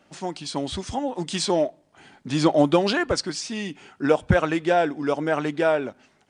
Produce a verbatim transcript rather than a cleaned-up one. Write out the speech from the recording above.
enfants qui sont en souffrance ou qui sont, disons, en danger, parce que si leur père légal ou leur mère légale